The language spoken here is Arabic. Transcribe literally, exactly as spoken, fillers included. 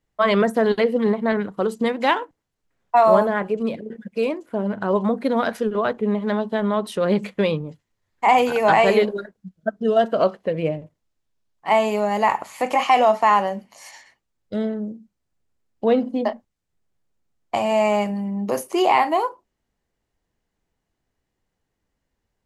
يعني مثلا لازم ان احنا خلاص نرجع، وانا اه. عاجبني قوي المكان، فممكن اوقف الوقت ان احنا مثلا نقعد شويه كمان يعني. ايوه اخلي ايوه. الوقت اقضي وقت اكتر يعني. ايوه، لا فكرة حلوة فعلا. امم. وانتي؟ آم، بصي انا